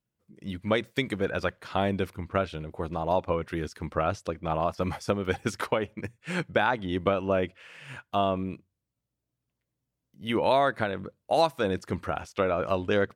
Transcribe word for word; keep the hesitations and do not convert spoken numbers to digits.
you might think of it as a kind of compression. Of course, not all poetry is compressed. Like not all, some, some of it is quite baggy, but like, um, you are kind of, often it's compressed, right? A, a lyric